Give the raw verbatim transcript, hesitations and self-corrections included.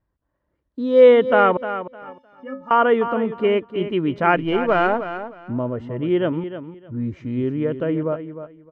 एतावत् भारयुतं केक् इति विचार्यैव मम शरीरं विशीर्यत इव।